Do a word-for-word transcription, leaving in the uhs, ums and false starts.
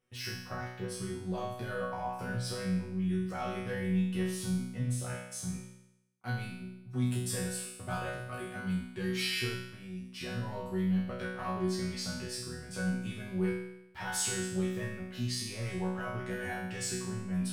should practice. We love their authors and we value their unique gifts and insights. And I mean, we could say this about everybody. I mean, there should be general agreement, but there probably is going to be some disagreements. I mean, even with pastors within the P C A, we're probably going to have disagreements